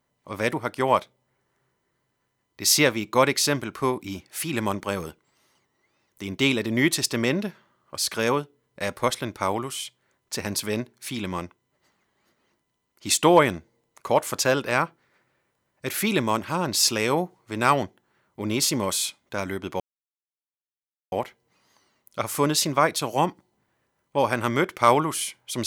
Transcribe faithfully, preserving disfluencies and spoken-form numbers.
og hvad du har gjort. Det ser vi et godt eksempel på i Filemonbrevet. Det er en del af Det Nye Testamente og skrevet af apostlen Paulus til hans ven Filemon. Historien, kort fortalt, er, at Filemon har en slave ved navn Onesimus, der er løbet bort, og har fundet sin vej til Rom, hvor han har mødt Paulus, som